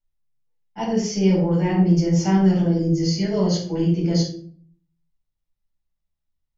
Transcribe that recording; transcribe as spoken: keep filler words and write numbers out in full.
Ha de ser abordat mitjançant la realització de les polítiques